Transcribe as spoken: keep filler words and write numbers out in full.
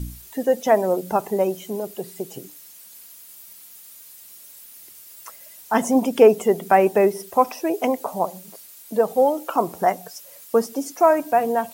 to the general population of the city. As indicated by both pottery and coins, the whole complex was destroyed by natural